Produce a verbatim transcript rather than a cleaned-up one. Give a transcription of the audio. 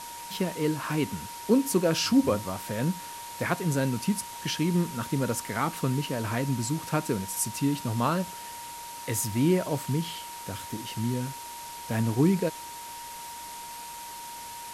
Michael Haydn. Und sogar Schubert war Fan. Der hat in seinen Notizen geschrieben, nachdem er das Grab von Michael Haydn besucht hatte, und jetzt zitiere ich nochmal: Es wehe auf mich, dachte ich mir, dein ruhiger